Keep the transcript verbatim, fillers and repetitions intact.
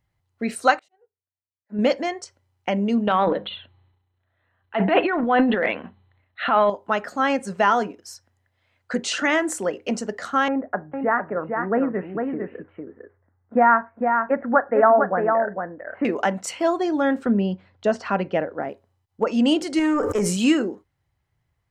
reflection, commitment, and new knowledge. I bet you're wondering how my clients' values could translate into the kind of jacket or blazer she chooses. chooses. Yeah, yeah, it's what they, it's all, what wonder. they all wonder. Too, until they learn from me just how to get it right. What you need to do is you